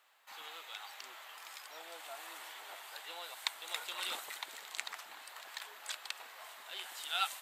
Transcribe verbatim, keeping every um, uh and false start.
是不是本啊？嗯。那个咱们来接摸一个，接摸接摸这个。哎，起来了。